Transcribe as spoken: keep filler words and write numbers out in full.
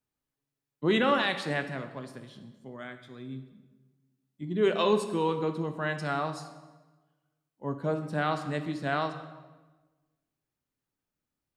Well, you don't actually have to have a PlayStation four, actually. You can do it old school and go to a friend's house or a cousin's house, nephew's house.